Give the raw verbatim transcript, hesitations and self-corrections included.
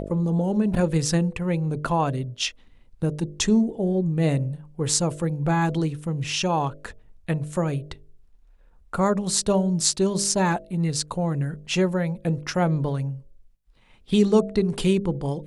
from the moment of his entering the cottage that the two old men were suffering badly from shock and fright. Cardlestone still sat in his corner, shivering and trembling. He looked incapable